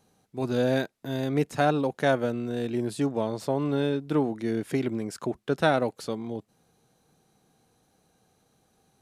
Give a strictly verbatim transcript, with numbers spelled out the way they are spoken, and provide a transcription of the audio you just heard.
Både eh, Mittell och även eh, Linus Johansson eh, drog ju filmningskortet här också mot